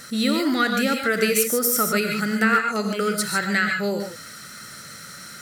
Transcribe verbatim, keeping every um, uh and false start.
यो मध्य प्रदेशको सबैभन्दा अग्लो झरना हो।